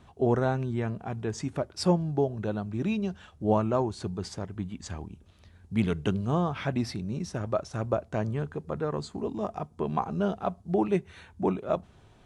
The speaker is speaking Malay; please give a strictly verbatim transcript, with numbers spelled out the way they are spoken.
orang yang ada sifat sombong dalam dirinya walau sebesar biji sawi. Bila dengar hadis ini, sahabat-sahabat tanya kepada Rasulullah, apa makna, apa, boleh boleh apa,